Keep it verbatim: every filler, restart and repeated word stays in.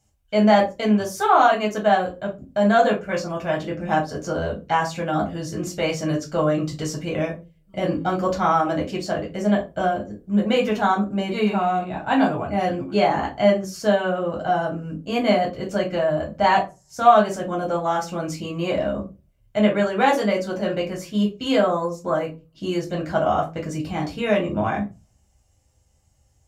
In that in the song, it's about a another personal tragedy, perhaps it's a astronaut who's in space and it's going to disappear, and Uncle Tom, and it keeps talking, isn't it, uh, Major Tom? Major yeah, Tom. Yeah, yeah, I know the one. And yeah, and so um, in it, it's like a, that song is like one of the last ones he knew. And it really resonates with him because he feels like he has been cut off because he can't hear anymore.